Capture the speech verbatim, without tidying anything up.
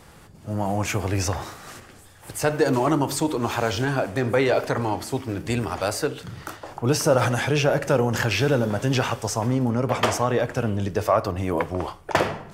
مو معقول شو غليظة. بتصدق انه انا مبسوط انه حرجناها قدام بيا اكثر ما مبسوط من الديل مع باسل؟ ولسه رح نحرجها اكثر ونخجلها لما تنجح التصاميم ونربح مصاري اكثر من اللي دفعتهم هي وابوها.